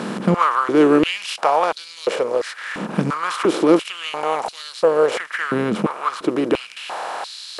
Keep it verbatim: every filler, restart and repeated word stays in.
However, they remain stolid and motionless, and the mistress lives to be able to inquire from her superiors what was to be done.